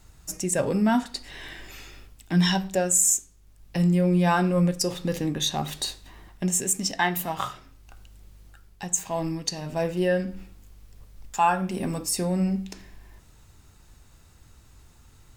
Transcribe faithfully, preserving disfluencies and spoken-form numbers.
aus dieser Ohnmacht und habe das in jungen Jahren nur mit Suchtmitteln geschafft. Und es ist nicht einfach als Frauenmutter, weil wir tragen die Emotionen